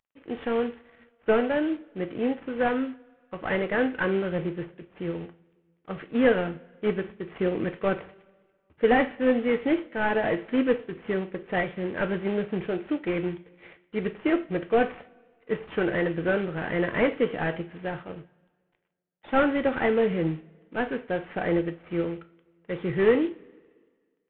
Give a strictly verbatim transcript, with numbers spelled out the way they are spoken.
schauen, sondern mit ihm zusammen auf eine ganz andere Liebesbeziehung, auf ihre Liebesbeziehung mit Gott. Vielleicht würden sie es nicht gerade als Liebesbeziehung bezeichnen, aber sie müssen schon zugeben, die Beziehung mit Gott ist schon eine besondere, eine einzigartige Sache. Schauen Sie doch einmal hin. Was ist das für eine Beziehung? Welche Höhen